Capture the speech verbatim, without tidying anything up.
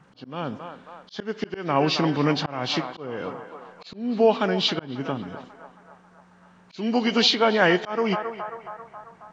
하지만 새벽기도에 나오시는 분은 잘 아실 거예요. 중보하는 시간이기도 합니다. 중보기도 시간이 아예 따로 있고